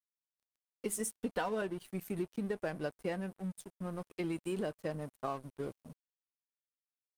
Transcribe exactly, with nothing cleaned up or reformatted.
Es ist bedauerlich, wie viele Kinder beim Laternenumzug nur noch L E D-Laternen tragen dürfen.